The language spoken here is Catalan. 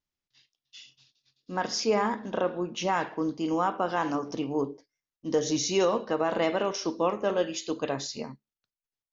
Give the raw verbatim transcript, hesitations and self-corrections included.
Marcià rebutjà continuar pagant el tribut, decisió que va rebre el suport de l'aristocràcia.